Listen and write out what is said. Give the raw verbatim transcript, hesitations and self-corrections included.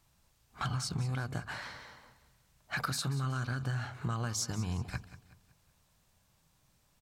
Mala som ju rada, ako som mala rada malé semienka.